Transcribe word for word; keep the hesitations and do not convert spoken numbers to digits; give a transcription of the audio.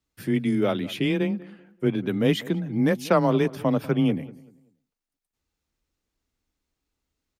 individualisering wurde de minsken net samar lid fan in feriening.